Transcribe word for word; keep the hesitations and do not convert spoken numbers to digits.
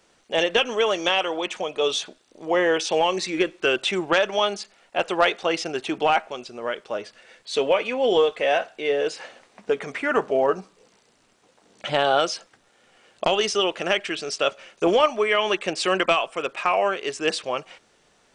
And it doesn't really matter which one goes where, so long as you get the two red ones at the right place and the two black ones in the right place. So what you will look at is the computer board has all these little connectors and stuff. The one we are only concerned about for the power is this one.